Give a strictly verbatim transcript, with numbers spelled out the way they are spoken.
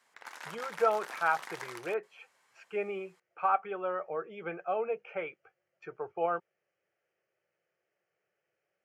You don't have to be rich, skinny, popular, or even own a cape to perform.